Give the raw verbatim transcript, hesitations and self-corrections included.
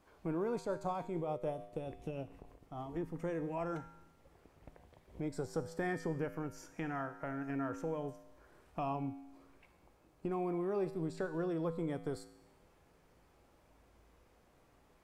When we really start talking about that, that uh, uh, infiltrated water makes a substantial difference in our in our soils. Um, you know, when we really we start really looking at this